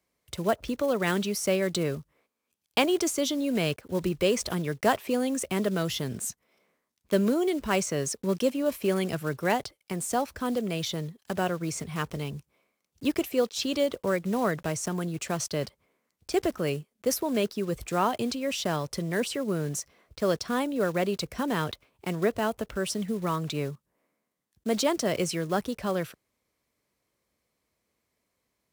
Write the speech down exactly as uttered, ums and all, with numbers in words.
to what people around you say or do. Any decision you make will be based on your gut feelings and emotions. The moon in Pisces will give you a feeling of regret and self-condemnation about a recent happening. You could feel cheated or ignored by someone you trusted. Typically, this will make you withdraw into your shell to nurse your wounds till a time you are ready to come out and rip out the person who wronged you. Magenta is your lucky color.